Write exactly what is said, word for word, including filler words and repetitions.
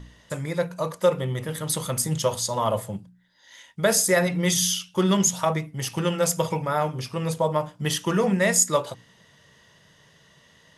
اسمي لك اكتر من مئتين وخمسة وخمسين شخص انا اعرفهم. بس يعني مش كلهم صحابي، مش كلهم ناس بخرج معاهم، مش كلهم ناس بقعد معاهم، مش كلهم ناس لو